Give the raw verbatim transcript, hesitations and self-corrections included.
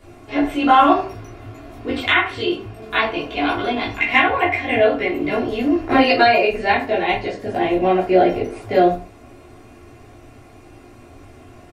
Pepsi bottle, which actually I think came out really nice. I kind of want to cut it open, don't you? I'm gonna get my X-Acto knife just because I want to feel like it's still